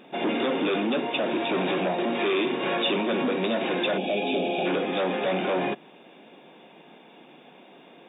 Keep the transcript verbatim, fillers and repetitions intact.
Cung cấp lớn nhất cho thị trường dầu mỏ quốc tế, chiếm gần bảy mươi lăm phần trăm tăng trưởng sản lượng dầu toàn cầu.